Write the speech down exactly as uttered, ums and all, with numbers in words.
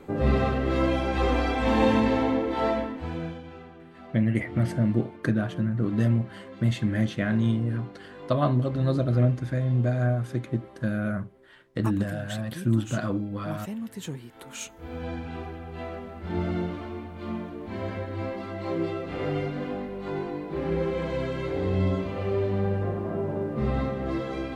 من ريح مثلا بقه كده عشان اللي قدامه ماشي ماشي يعني. طبعا بغض النظر زي ما انت فاهم بقى فكرة آه، ال- آه، الفلوس بقى و